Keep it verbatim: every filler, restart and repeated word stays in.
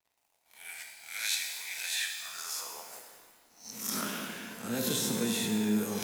Ale też chcę powiedzieć